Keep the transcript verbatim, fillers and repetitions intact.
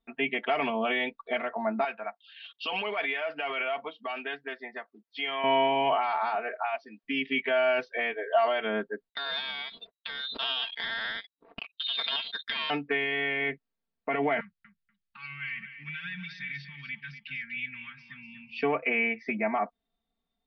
y que claro, no dudaría en, en recomendártela. Son muy variadas, la verdad, pues van desde ciencia ficción a, a, a científicas, eh, a ver, de, de, pero bueno. A ver, una de mis series favoritas que vi no hace mucho eh, se llama